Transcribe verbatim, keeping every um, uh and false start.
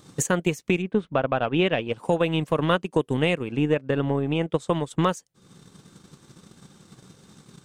Santi Espíritus, Bárbara Viera y el joven informático tunero y líder del movimiento Somos Más,